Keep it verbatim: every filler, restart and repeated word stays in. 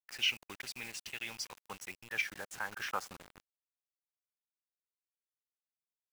Sächsischen Kultusministeriums aufgrund sinkender Schülerzahlen geschlossen werden.